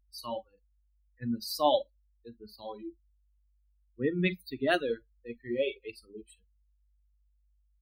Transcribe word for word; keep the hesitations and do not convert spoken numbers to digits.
solvent, and the salt is the solute. When mixed together, they create a solution.